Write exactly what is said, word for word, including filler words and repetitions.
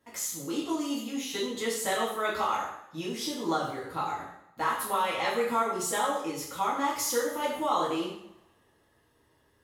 We believe you shouldn't just settle for a car. You should love your car. That's why every car we sell is CarMax certified quality